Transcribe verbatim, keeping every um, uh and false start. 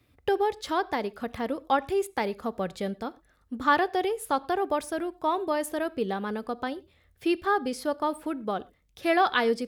October ଛଅ ତାରିଖ ଠାରୁ ଅଠେଇଶ ତାରିଖ ପର୍ଯ୍ୟନ୍ତ ଭାରତରେ ସତର ବର୍ଷରୁ କମ୍ ବୟସର ପିଲାମାନଙ୍କ ପାଇଁ ଫିଫା ବିଶ୍ୱକପ୍ ଫୁଟବଲ ଖେଳ ଆୟୋଜିତ